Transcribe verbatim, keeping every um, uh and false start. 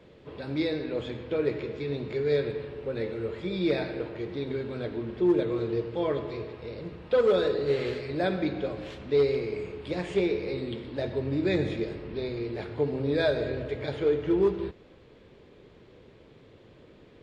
También los sectores que tienen que ver con la ecología, los que tienen que ver con la cultura, con el deporte, en todo el ámbito de, que hace el, la convivencia de las comunidades, en este caso de Chubut.